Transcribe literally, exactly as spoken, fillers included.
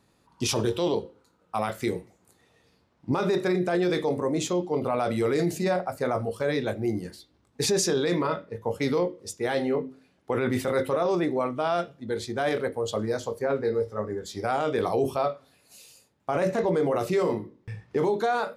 y sobre todo a la acción. Más de treinta años de compromiso contra la violencia hacia las mujeres y las niñas. Ese es el lema escogido este año por el Vicerrectorado de Igualdad, Diversidad y Responsabilidad Social de nuestra universidad, de la U J A, para esta conmemoración. Evoca